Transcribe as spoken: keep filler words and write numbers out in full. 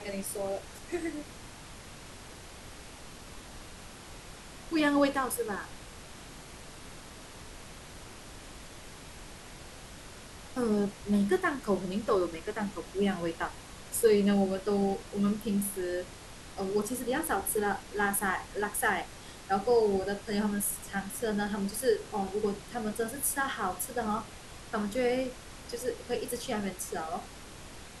跟你说了，不一样的味道是吧？呃，每个档口肯定都有每个档口不一样的味道，所以呢，我们都我们平时，呃，我其实比较少吃了拉萨拉萨，然后我的朋友他们常吃的呢，他们就是哦，如果他们真是吃到好吃的哦，他们就会就是会一直去那边吃哦。